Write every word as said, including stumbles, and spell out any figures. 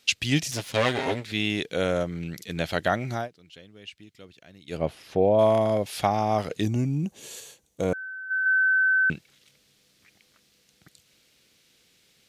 spielt diese Folge irgendwie ähm, in der Vergangenheit und Janeway spielt, glaube ich, eine ihrer VorfahrInnen. Äh,